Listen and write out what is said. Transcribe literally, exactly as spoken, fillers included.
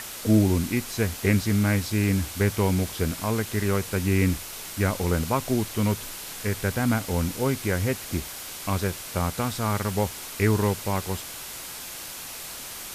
Kuulun itse ensimmäisiin vetoomuksen allekirjoittajiin ja olen vakuuttunut, että tämä on oikea hetki asettaa tasa-arvo Eurooppaa koskevaan